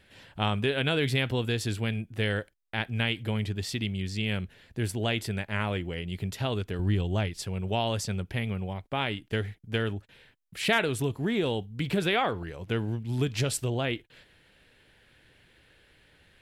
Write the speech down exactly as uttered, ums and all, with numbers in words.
Um, th- another example of this is when they're at night going to the city museum, there's lights in the alleyway, and you can tell that they're real lights. So when Wallace and the Penguin walk by, their their shadows look real because they are real. They're just the light.